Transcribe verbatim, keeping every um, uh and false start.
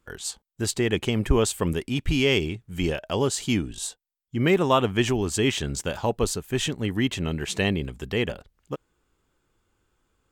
This data came to us from the E P A via Ellis Hughes. You made a lot of visualizations that help us efficiently reach an understanding of the data.